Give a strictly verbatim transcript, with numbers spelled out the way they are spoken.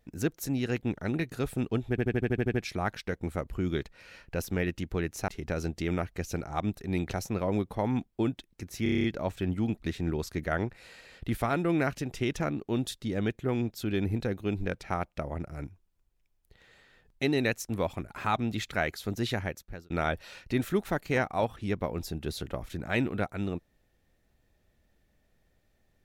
siebzehnjährigen angegriffen und mit, mit, mit, mit Schlagstöcken verprügelt. Das meldet die Polizei. Täter sind demnach gestern Abend in den Klassenraum gekommen und gezielt auf den Jugendlichen losgegangen. Die Fahndung nach den Tätern und die Ermittlungen zu den Hintergründen der Tat dauern an. In den letzten Wochen haben die Streiks von Sicherheitspersonal den Flugverkehr auch hier bei uns in Düsseldorf den einen oder anderen